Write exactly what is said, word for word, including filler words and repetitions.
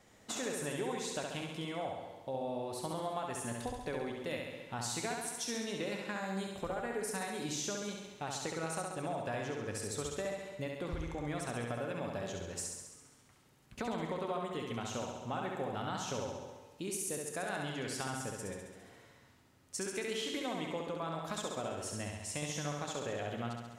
ですね、用意した献金をそのままですね取っておいて、しがつ中に礼拝に来られる際に一緒にしてくださっても大丈夫です。そしてネット振り込みをされる方でも大丈夫です。今日の御言葉を見ていきましょう。マルコなな章いっ節からにじゅうさん節、続けて日々の御言葉の箇所からですね、先週の箇所でありま